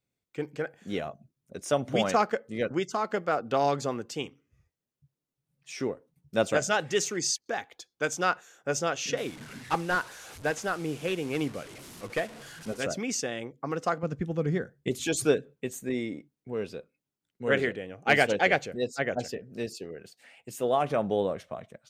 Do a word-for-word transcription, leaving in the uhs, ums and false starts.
Can can I, yeah. At some point, we talk you got, we talk about dogs on the team. Sure, that's right. That's not disrespect. That's not that's not shade. I'm not. That's not me hating anybody. Okay, that's, that's right. me saying I'm going to talk about the people that are here. It's just that it's the where is it? Where right is here, it? Daniel. It's I got right you. I got you. It's, I got you. I see. Let's see where it is. It's the Lockdown Bulldogs podcast.